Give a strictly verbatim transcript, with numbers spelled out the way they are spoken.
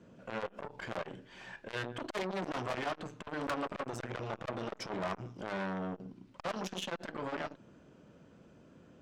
Ok. Tutaj nie znam wariantów, powiem Wam, naprawdę zagram naprawdę na czula, ale muszę się tego wariantu